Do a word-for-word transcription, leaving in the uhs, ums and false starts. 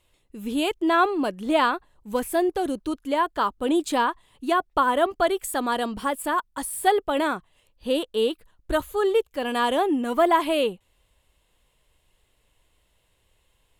व्हिएतनाममधल्या वसंत ऋतूतल्या कापणीच्या या पारंपरिक समारंभाचा अस्सलपणा हे एक प्रफुल्लित करणारं नवल आहे.